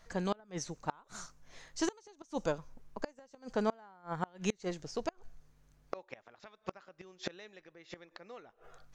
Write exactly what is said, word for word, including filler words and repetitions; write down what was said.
קנולה מזוכח, שזה מה שיש בסופר, אוקיי? זה השמן קנולה הרגיל שיש בסופר. אוקיי, אבל עכשיו את פתחת דיון שלם לגבי שמן קנולה.